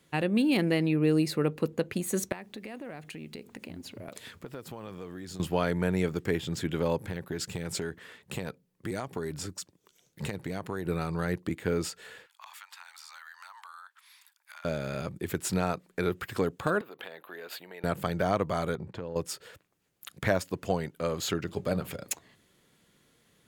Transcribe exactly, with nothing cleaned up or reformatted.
anatomy, and then you really sort of put the pieces back together after you take the cancer out. But that's one of the reasons why many of the patients who develop pancreas cancer can't be operated, can't be operated on, right? Because Uh, if it's not in a particular part of the pancreas, you may not find out about it until it's past the point of surgical benefit.